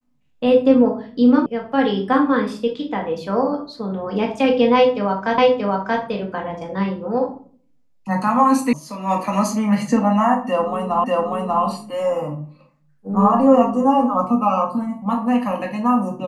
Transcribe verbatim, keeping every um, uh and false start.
え、でも今やっぱり我慢してきたでしょ？その、やっちゃいけないってわかってるからじゃないの？我慢して、その楽しみも必要だなって思い直って思い直して、うん。周りはやってないのはただ、お金に困ってないからだけなんですよ。